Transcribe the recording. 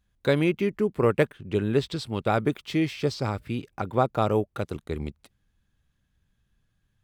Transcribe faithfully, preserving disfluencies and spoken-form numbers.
Committee to protect Journalists مُطٲبِق چھِ شےٚ صحافی اغوا کارو قتل کٔرمٕتۍ۔